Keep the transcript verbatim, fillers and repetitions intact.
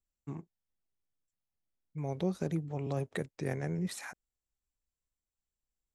م- موضوع غريب والله بجد، يعني انا نفسي حد